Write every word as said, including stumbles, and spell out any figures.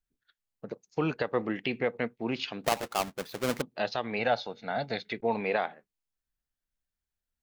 मतलब full capability पे अपने पूरी क्षमता पे काम कर सके, मतलब ऐसा मेरा सोचना है, दृष्टिकोण मेरा है।